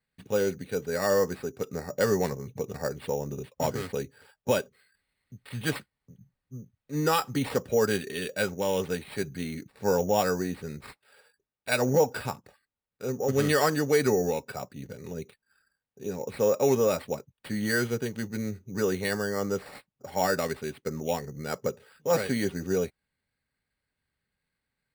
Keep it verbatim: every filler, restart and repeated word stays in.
players because they are obviously putting their, every one of them is putting their heart and soul into this, obviously, mm-hmm. but to just not be supported as well as they should be for a lot of reasons at a World Cup. Mm-hmm. When you're on your way to a World Cup, even, like, you know, so over the last, what, two years, I think we've been really hammering on this hard. Obviously, it's been longer than that, but the last right. two years we've really